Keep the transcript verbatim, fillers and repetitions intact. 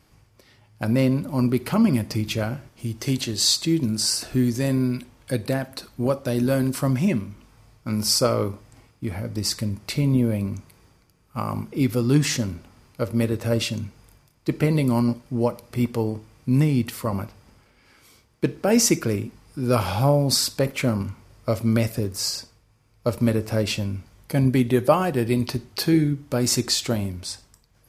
And then on becoming a teacher, he teaches students who then adapt what they learn from him. And so you have this continuing um, evolution of meditation, depending on what people need from it. But basically, the whole spectrum of methods of meditation can be divided into two basic streams.